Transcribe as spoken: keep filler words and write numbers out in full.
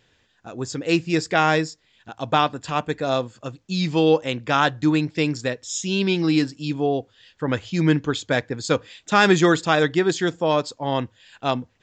uh, with some atheist guys uh, about the topic of, of evil and God doing things that seemingly is evil from a human perspective. So time is yours, Tyler. Give us your thoughts on um,